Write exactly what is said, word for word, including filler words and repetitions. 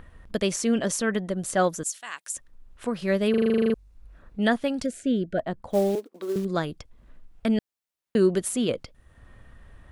But they soon asserted themselves as facts, for here they were, nothing to see but a cold blue light, and nothing to do but see it.